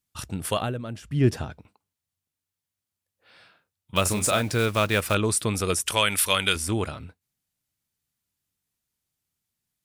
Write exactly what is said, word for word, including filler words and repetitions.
achten vor allem an Spieltagen. Was uns einte, war der Verlust unseres treuen Freundes Soran.